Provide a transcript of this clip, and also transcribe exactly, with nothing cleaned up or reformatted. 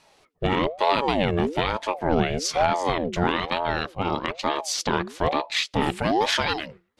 While Binding in the theatrical release has them driving over a jet stuck footage stuff from The Shining.